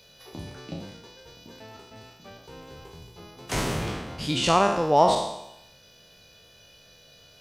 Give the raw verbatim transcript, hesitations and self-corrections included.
He shot at the wall.